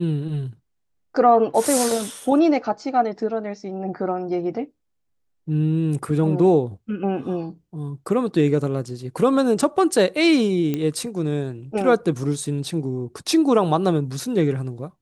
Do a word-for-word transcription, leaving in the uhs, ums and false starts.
음, 음, 그런 어떻게 보면 본인의 가치관을 드러낼 수 있는 그런 얘기들? 음, 그 음, 정도? 음, 음, 음, 어, 그러면 또 얘기가 달라지지. 그러면은 첫 번째 A의 친구는 음. 필요할 때 부를 수 있는 친구, 그 친구랑 만나면 무슨 얘기를 하는 거야?